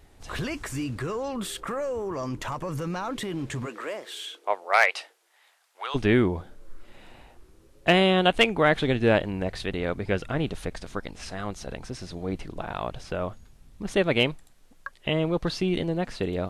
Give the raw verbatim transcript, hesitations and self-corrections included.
Click the gold scroll on top of the mountain to progress. Alright. Will do. And I think we're actually going to do that in the next video, because I need to fix the freaking sound settings. This is way too loud. So, let's save my game, and we'll proceed in the next video.